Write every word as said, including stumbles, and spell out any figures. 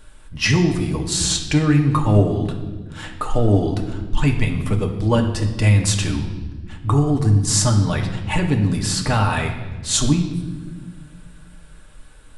Jovial, stirring cold, cold, piping for the blood to dance to. Golden sunlight, heavenly sky, sweet